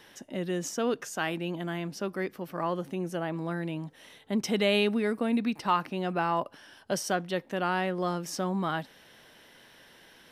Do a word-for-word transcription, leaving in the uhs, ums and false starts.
It is so exciting, and I am so grateful for all the things that I'm learning. And today we are going to be talking about a subject that I love so much.